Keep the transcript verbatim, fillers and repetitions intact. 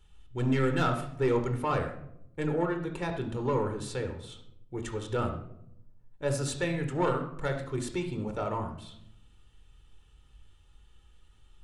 When near enough, they opened fire, and ordered the captain to lower his sails, which was done, as the Spaniards were, practically speaking, without arms.